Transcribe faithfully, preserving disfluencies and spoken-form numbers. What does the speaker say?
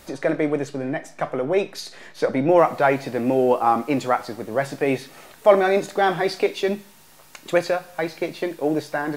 It's going to be with us within the next couple of weeks, so it'll be more updated and more um, interactive with the recipes. Follow me on Instagram, Haste Kitchen, Twitter, Haste Kitchen, all the standard.